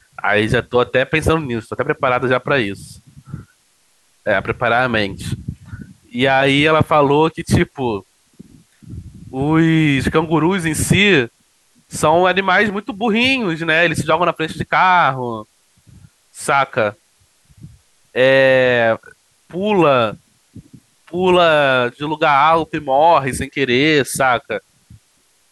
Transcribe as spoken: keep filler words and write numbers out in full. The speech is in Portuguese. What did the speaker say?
Aí já tô até pensando nisso, tô até preparado já pra isso. É, preparar a mente. E aí ela falou que, tipo, os cangurus em si são animais muito burrinhos, né? Eles se jogam na frente de carro, saca? É, pula, pula de lugar alto e morre sem querer, saca?